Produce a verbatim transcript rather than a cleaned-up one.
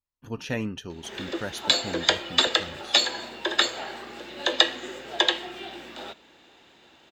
Multiple chain tools compress the pin back into place.